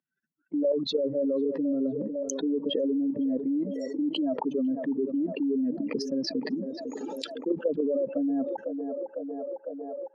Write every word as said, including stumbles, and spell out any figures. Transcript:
Log Z है, logarithm वाला है, तो ये कुछ एलिमेंट की मैपिंग है, इनकी आपको ज्योमेट्री देखनी है कि ये मैपिंग किस तरह से होती है। फिर का अगर अपन है